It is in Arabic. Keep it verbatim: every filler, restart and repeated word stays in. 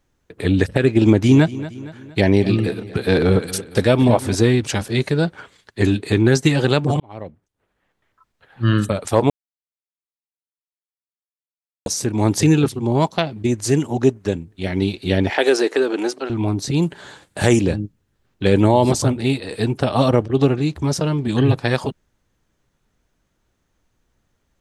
اللي خارج المدينه، يعني ال- آه، في التجمع في زايد مش عارف ايه كده. ال- الناس دي اغلبهم عرب. ف- امم. فهم. بس المهندسين اللي في المواقع بيتزنقوا جدا، يعني يعني حاجه زي كده بالنسبه للمهندسين هايله. لان هو مثلا بالظبط. ايه، انت اقرب لودر ليك مثلا بيقول لك هياخد